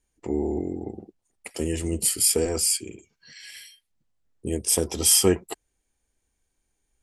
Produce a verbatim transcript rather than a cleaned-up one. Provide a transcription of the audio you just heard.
Tipo, que tenhas muito sucesso e, e etcétera. Sei